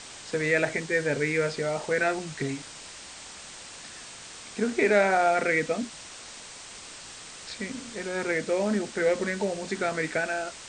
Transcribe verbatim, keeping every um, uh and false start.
Se veía la gente desde arriba hacia abajo, era algo increíble. Creo que era reggaetón, sí, era de reggaetón y pero igual ponían como música americana